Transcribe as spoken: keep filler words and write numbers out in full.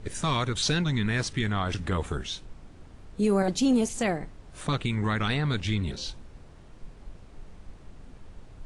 thought of sending in espionage gophers. You are a genius, sir. Fucking right, I am a genius.